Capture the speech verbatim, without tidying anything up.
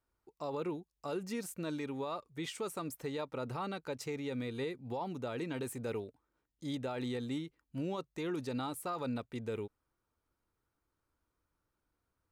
ಅವರು ಅಲ್ಜೀರ್ಸ್ನಲ್ಲಿರುವ ವಿಶ್ವಸಂಸ್ಥೆಯ ಪ್ರಧಾನ ಕಛೇರಿಯ ಮೇಲೆ ಬಾಂಬ್ ದಾಳಿ ನಡೆಸಿದರು, ಈ ದಾಳಿಯಲ್ಲಿ ಮೂವತ್ತೇಳು ಜನ ಸಾವನ್ನಪ್ಪಿದ್ದರು.